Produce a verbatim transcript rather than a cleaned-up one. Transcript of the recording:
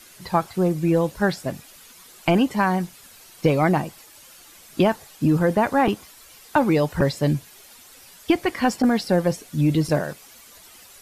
talk to a real person. Anytime, day or night. Yep, you heard that right. A real person. Get the customer service you deserve.